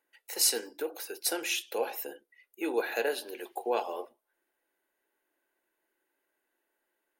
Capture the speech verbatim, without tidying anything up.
Tasenduqt d tamecṭuḥt i uḥraz n lekwaɣeḍ.